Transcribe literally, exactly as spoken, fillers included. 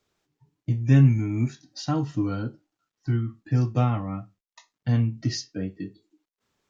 It then moved southward through Pilbara and dissipated.